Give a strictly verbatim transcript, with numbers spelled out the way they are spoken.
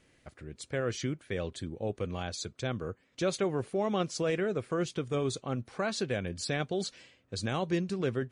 After its parachute failed to open last September, just over four months later, the first of those unprecedented samples has now been delivered